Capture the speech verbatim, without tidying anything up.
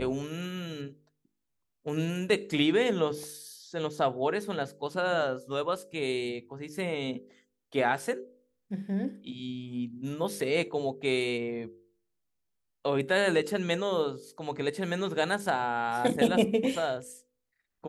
un, un declive en los, en los sabores o en las cosas nuevas que, ¿cómo se dice? Que hacen. Ujú. Y no sé, como que ahorita le echan menos, como que le echan menos ganas a hacer las cosas